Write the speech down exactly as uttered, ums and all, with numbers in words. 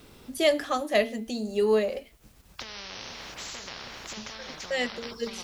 健康才是第一位，健康很重再要。多的